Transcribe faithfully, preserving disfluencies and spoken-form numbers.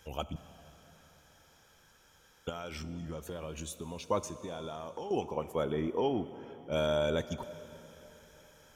rapide. Où il va faire justement, je crois que c'était à la O, encore une fois, à la O, euh, là qui